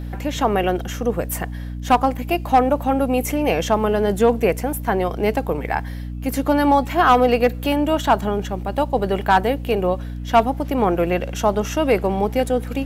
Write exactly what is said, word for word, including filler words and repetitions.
সম্মেলন শুরু হয়েছে। সকাল থেকে খণ্ড খণ্ড মিছিল নিয়ে সম্মেলনে যোগ দিয়েছেন স্থানীয় নেতাকর্মীরা। কিছুক্ষণের মধ্যে আওয়ামী লীগের কেন্দ্রীয় সাধারণ সম্পাদক ওবেদুল কাদের, কেন্দ্র সভাপতি মণ্ডলীর সদস্য বেগম মতিয়া চৌধুরী,